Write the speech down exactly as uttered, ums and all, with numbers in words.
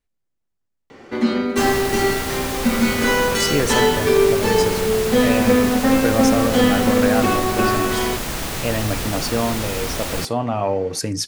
Sí, exacto, como dices, eh, fue basado en algo real, ¿no? Entonces, en la imaginación de esta persona o se, ins-